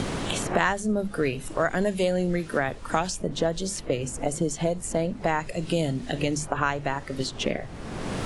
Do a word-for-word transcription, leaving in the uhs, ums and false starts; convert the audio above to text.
A spasm of grief or unavailing regret crossed the judge's face as his head sank back again against the high back of his chair.